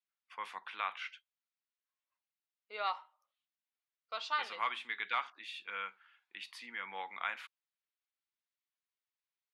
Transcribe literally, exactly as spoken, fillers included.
voll verklatscht. Ja, wahrscheinlich. Deshalb habe ich mir gedacht, ich, äh, ich ziehe mir morgen einfach